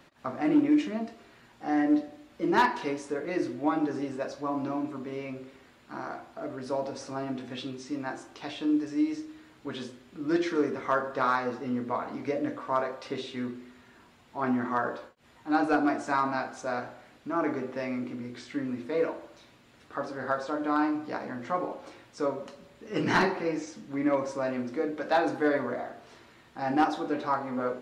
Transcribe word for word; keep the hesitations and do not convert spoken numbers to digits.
of any nutrient. And in that case, there is one disease that's well known for being uh, a result of selenium deficiency, and that's Keshan disease, which is literally the heart dies in your body. You get necrotic tissue on your heart. And as that might sound, that's uh, not a good thing and can be extremely fatal. If parts of your heart start dying, yeah, you're in trouble. So in that case, we know selenium is good, but that is very rare. And that's what they're talking about